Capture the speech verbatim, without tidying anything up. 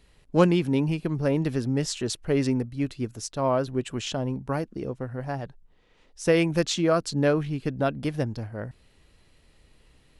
One evening he complained of his mistress praising the beauty of the stars which were shining brightly over her head, saying that she ought to know he could not give them to her.